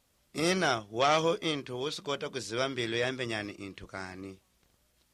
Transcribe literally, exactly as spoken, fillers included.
ina waho inthu wusukota kuziva mbilu yambe nyani inthu kani.